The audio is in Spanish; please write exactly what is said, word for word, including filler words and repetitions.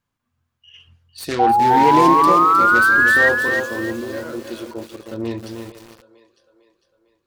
Se volvió violento y fue expulsado por su familia ante su comportamiento.